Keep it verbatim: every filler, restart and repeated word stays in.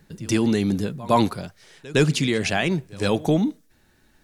deelnemende banken. Leuk dat jullie er zijn. Welkom.